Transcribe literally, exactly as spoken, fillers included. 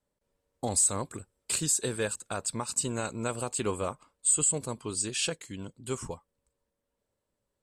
En simple, Chris Evert et Martina Navrátilová se sont imposées chacune deux fois.